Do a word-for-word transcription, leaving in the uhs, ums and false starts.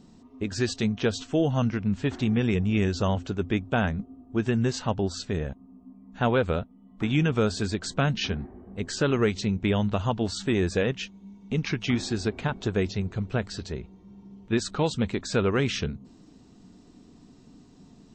existing just four hundred fifty million years after the Big Bang, within this Hubble sphere. However, the universe's expansion, accelerating beyond the Hubble sphere's edge, introduces a captivating complexity. This cosmic acceleration,